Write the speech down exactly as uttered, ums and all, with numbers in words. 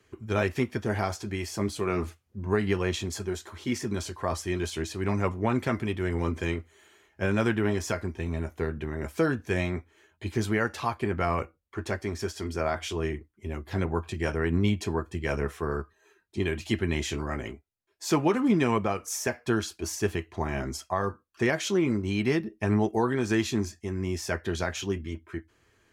that I think that there has to be some sort of regulation so there's cohesiveness across the industry. So we don't have one company doing one thing and another doing a second thing and a third doing a third thing, because we are talking about protecting systems that actually, you know, kind of work together and need to work together for, you know, to keep a nation running. So what do we know about sector-specific plans? Are they actually needed? And will organizations in these sectors actually be pre-